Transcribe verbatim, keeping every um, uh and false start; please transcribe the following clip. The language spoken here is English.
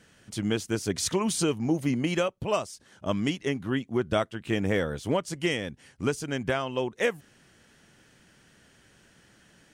To miss this exclusive movie meetup plus a meet and greet with Doctor Ken Harris. Once again, listen and download every